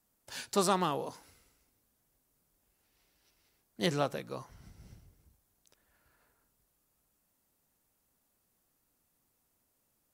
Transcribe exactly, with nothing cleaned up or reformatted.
To za mało. Nie dlatego.